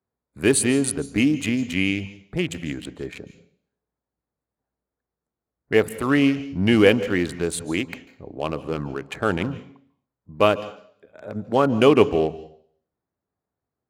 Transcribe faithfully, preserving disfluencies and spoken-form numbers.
This is the B G G Page Views edition. We have three new entries this week, one of them returning, but one notable